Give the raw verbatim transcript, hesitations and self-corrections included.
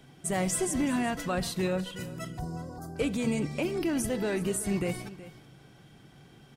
Benzersiz bir hayat başlıyor. Ege'nin en gözde bölgesinde.